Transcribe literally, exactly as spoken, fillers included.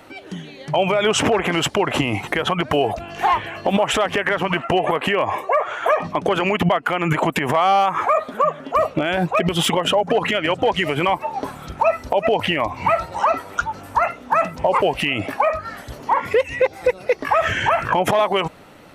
Vamos ver ali os porquinhos, os porquinhos, criação de porco. Vou mostrar aqui a criação de porco aqui, ó. Uma coisa muito bacana de cultivar, né? Tem pessoas que gostam. Olha o porquinho ali, olha o porquinho, fazendo, ó. Olha o porquinho, ó. Olha o porquinho. Vamos falar com ele.